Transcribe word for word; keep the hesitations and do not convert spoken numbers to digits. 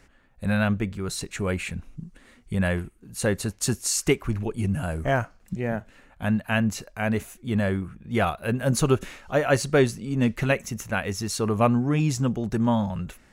in an ambiguous situation, you know, so to, to stick with what you know. Yeah, yeah. And, and, and if, you know, yeah, and, and sort of, I, I suppose, you know, connected to that is this sort of unreasonable demand